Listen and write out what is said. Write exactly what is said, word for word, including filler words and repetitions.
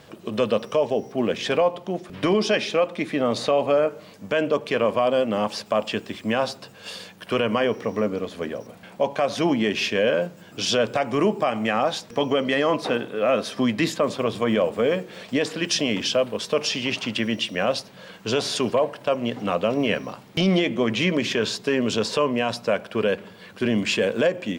dodatkową pulę środków. Duże środki finansowe będą kierowane na wsparcie tych miast, które mają problemy rozwojowe. Okazuje się, że ta grupa miast pogłębiająca swój dystans rozwojowy jest liczniejsza, bo sto trzydzieści dziewięć miast, że Suwałk tam nie, nadal nie ma. I nie godzimy się z tym, że są miasta, które, którym się lepiej